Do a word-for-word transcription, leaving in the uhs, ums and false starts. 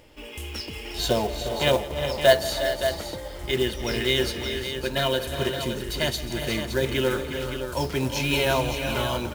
So, you know, that's, that's, it is what it is, but now let's put it to the test with a regular OpenGL non